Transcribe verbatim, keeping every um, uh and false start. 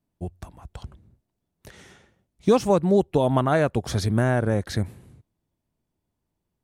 saavuttamaton. Jos voit muuttua oman ajatuksesi määreeksi,